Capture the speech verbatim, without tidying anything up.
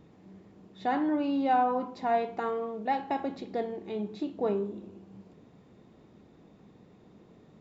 Shan Rui Yao Cai Tang Black Pepper Chicken and Chwee Kueh